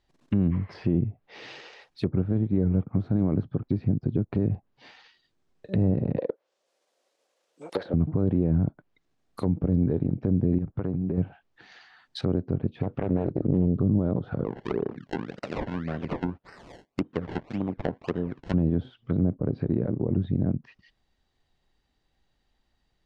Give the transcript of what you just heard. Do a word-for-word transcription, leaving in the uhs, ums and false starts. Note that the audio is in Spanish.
Mm, sí, yo preferiría hablar con los animales porque siento yo que eh, pues uno podría comprender y entender y aprender, sobre todo el hecho de aprender de un mundo nuevo, ¿sabes? De, de los animales y, y poder comunicar por el- con ellos, pues me parecería algo alucinante.